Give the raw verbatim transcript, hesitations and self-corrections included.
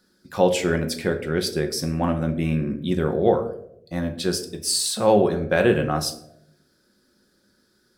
culture and its characteristics, and one of them being either or. And it just, it's so embedded in us.